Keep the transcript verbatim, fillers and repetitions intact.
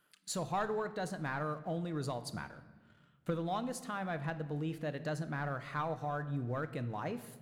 So hard work doesn't matter, only results matter. For the longest time, I've had the belief that it doesn't matter how hard you work in life,